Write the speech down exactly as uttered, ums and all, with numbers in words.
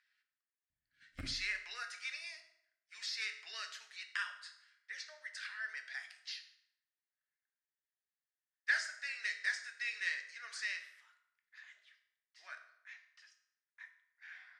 You shed blood to get in, you shed blood to get out. There's no retirement package. That's the thing that, that's the thing that, you know what I'm saying? Fuck. What? I just, I,